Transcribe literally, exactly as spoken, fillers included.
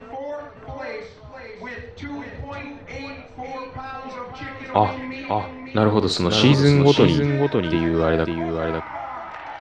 fourth place with two point eight four pounds of chicken wing meat.あ、あ、なるほど。そのシーズンごとにっていうあれだっていうあれだ。